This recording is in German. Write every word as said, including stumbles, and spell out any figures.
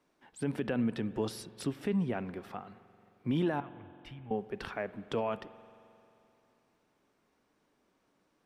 sind wir dann mit dem Bus zu Finjan gefahren. Mila und Timo betreiben dort